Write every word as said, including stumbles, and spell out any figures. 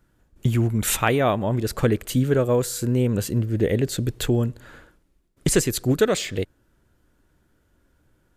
Jugendfeier, um irgendwie das Kollektive daraus zu nehmen, das Individuelle zu betonen. Ist das jetzt gut oder schlecht?